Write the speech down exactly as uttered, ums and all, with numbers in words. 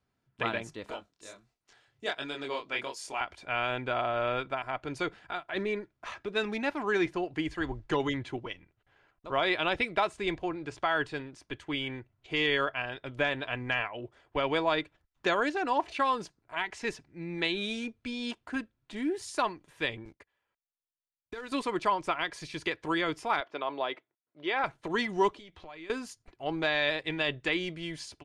planet's different. Got, yeah. Yeah, and then they got they got slapped, and uh, that happened. So uh, I mean, but then we never really thought V three were going to win, nope. right? And I think that's the important disparitance between here and then and now, where we're like, there is an off chance Axis maybe could do something. There is also a chance that Axis just get three oh slapped, and I'm like, yeah, three rookie players on their in their debut split